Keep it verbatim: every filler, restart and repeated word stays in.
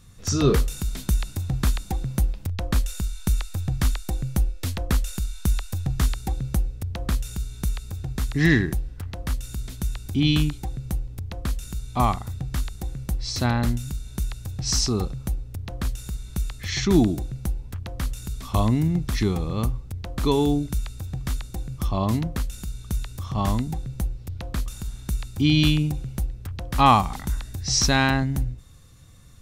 字。日。一、二、三、四。竖。横折钩。横。横。一、二、三。